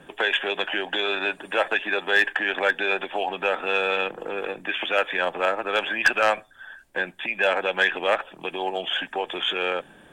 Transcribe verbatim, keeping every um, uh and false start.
Europees speelt, dan kun je ook de, de dag dat je dat weet, kun je gelijk de, de volgende dag uh, uh, dispensatie aanvragen. Dat hebben ze niet gedaan en tien dagen daarmee gewacht, waardoor onze supporters uh,